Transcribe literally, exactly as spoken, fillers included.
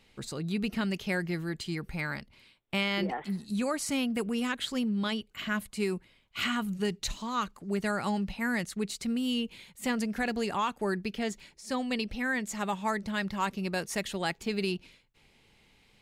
So you become the caregiver to your parent. And yes. You're saying that we actually might have to have the talk with our own parents, which to me sounds incredibly awkward because so many parents have a hard time talking about sexual activity